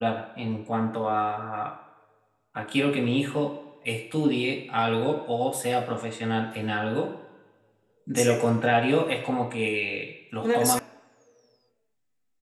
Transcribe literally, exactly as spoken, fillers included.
Claro, en cuanto a, a quiero que mi hijo estudie algo o sea profesional en algo, de lo Sí. contrario es como que los Una toman. persona